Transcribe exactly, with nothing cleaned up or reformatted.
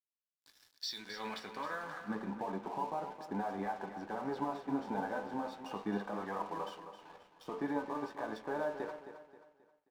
Συνδεόμαστε τώρα με την πόλη του Χόμπαρτ. Στην άλλη άκρη της γραμμής μας είναι ο συνεργάτης μας, Σωτήρης Καλογερόπουλος. Σωτήρη Αντώνης, καλησπέρα και